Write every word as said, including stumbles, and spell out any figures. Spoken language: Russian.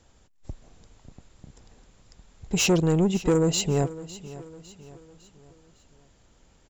пещерные люди первая семья